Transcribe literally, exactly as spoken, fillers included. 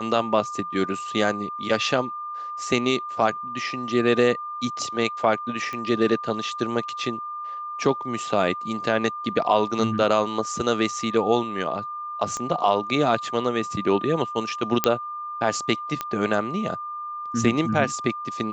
yaşamından bahsediyoruz. Yani yaşam seni farklı düşüncelere itmek, farklı düşüncelere tanıştırmak için çok müsait. İnternet gibi Hı algının hı. daralmasına vesile olmuyor. A- Aslında algıyı açmana vesile oluyor ama sonuçta burada perspektif de önemli ya. Hı hı. Senin Hı hı. perspektifin